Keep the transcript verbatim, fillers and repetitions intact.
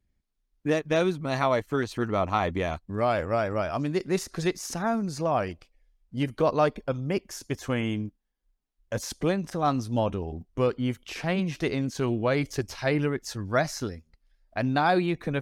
That that was my, how I first heard about Hive, yeah. Right, right, right. I mean, this, because it sounds like you've got like a mix between a Splinterlands model, but you've changed it into a way to tailor it to wrestling. And now you can